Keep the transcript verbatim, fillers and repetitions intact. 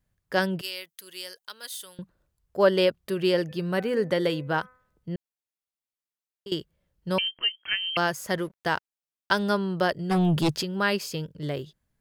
ꯀꯪꯒꯦꯔ ꯇꯨꯔꯦꯜ ꯑꯃꯁꯨꯡ ꯀꯣꯂꯦꯕ ꯇꯨꯔꯦꯜꯒꯤ ꯃꯔꯤꯜꯗ ꯂꯩꯕ ꯅꯒꯥꯒꯤ ꯅꯣꯡꯄꯣꯛ ꯊꯪꯕ ꯁꯔꯨꯛꯇ ꯑꯉꯝꯕ ꯅꯨꯡꯒꯤ ꯆꯤꯡꯃꯥꯏꯁꯤꯡ ꯂꯩ꯫